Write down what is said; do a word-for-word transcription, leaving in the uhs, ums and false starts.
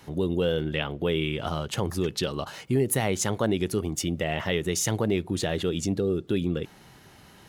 问问两位呃创作者了，因为在相关的一个作品清单，还有在相关的一个故事来说，已经都有对应了。